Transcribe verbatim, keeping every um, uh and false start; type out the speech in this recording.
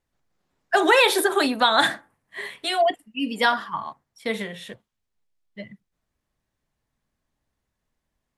哎，我也是最后一棒啊，因为我体育比较好，确实是。对。